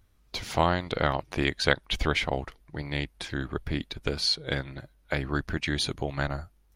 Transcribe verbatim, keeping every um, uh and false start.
To find out the exact threshold, we need to repeat this in a reproducible manner.